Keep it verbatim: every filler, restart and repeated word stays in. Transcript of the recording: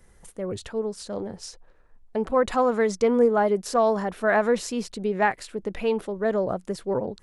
There was total stillness, and poor Tulliver's dimly lighted soul had forever ceased to be vexed with the painful riddle of this world.